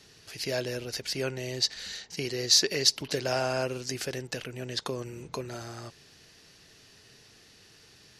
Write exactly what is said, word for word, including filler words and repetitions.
oficiales, recepciones, es decir, es, es tutelar diferentes reuniones con, con la